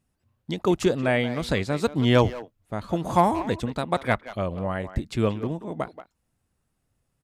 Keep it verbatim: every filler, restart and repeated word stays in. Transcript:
Những câu chuyện này nó xảy ra rất nhiều và không khó để chúng ta bắt gặp ở ngoài thị trường, đúng không các bạn?